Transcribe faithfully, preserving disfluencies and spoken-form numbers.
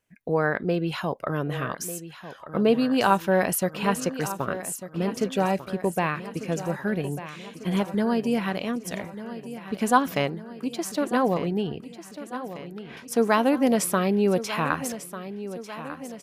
or maybe help around the house. Maybe help or maybe we offer a sarcastic response meant to drive people back because we're hurting and have no idea how to answer. Because often we just don't know what we need. So rather than assign you a task,